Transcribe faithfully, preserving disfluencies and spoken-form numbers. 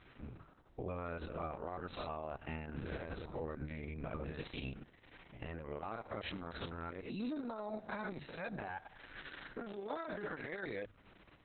was uh, Robert Saleh and the defensive coordinating of his team. And there were a lot of question marks around it. Even though, having said that, there's a lot of different areas